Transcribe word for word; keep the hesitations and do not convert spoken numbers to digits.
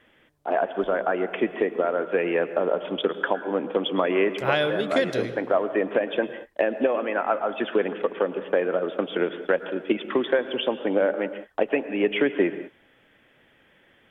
I, I suppose I, I could take that as a as some sort of compliment in terms of my age. But, I, we um, could I do. I think that was the intention. Um, no, I mean, I, I was just waiting for, for him to say that I was some sort of threat to the peace process or something. There. I mean, I think the truth is,